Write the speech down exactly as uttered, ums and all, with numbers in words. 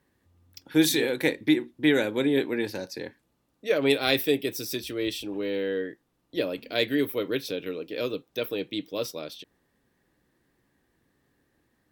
Who's okay? B B-Rab, what are your what are your thoughts here? Yeah, I mean, I think it's a situation where, yeah, like I agree with what Rich said. Or like, it was a, definitely a B plus last year.